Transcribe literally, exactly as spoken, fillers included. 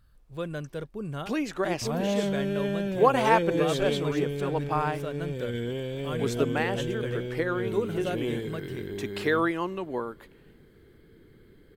व नंतर पुन्हा एकोणीसशे ब्याण्णव मध्ये What happened to Caesarea Philippi was the master preparing his men to carry on the work